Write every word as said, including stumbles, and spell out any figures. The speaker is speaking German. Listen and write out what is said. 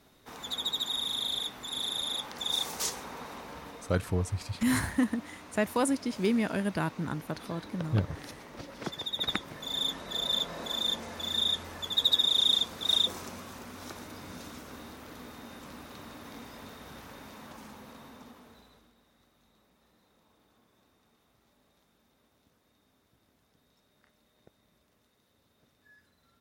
Seid vorsichtig. Seid vorsichtig, wem ihr eure Daten anvertraut, genau. Ja.